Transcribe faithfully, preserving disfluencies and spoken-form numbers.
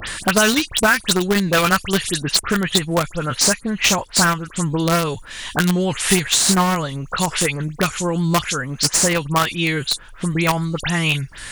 As I leaped back to the window and uplifted this primitive weapon, a second shot sounded from below, and more fierce snarling, coughing, and guttural mutterings assailed my ears from beyond the pane.